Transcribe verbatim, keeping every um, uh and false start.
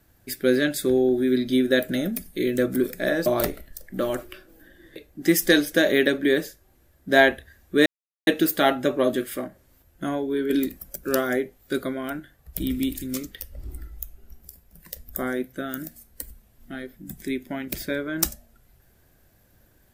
is present, so we will give that name A W S deploy dot. This tells the A W S that where to start the project from. Now we will write the command E B init python three point seven